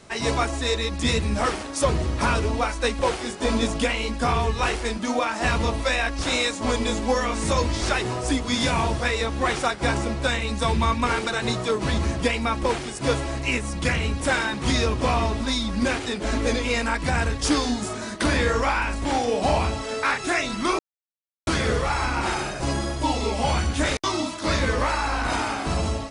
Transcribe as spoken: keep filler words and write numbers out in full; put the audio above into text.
If I said it didn't hurt, so how do I stay focused in this game called life? And do I have a fair chance when this world's so shite? See, we all pay a price. I got some things on my mind, but I need to regain my focus, cause it's game time. Give all, leave nothing. In the end, I gotta choose. Clear eyes, full heart, I can't lose.